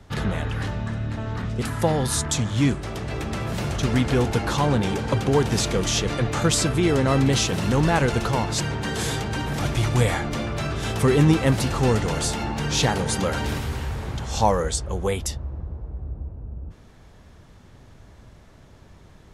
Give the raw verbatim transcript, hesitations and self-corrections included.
Commander. It falls to you to rebuild the colony aboard this ghost ship and persevere in our mission, no matter the cost. But beware, for in the empty corridors, shadows lurk, and horrors await.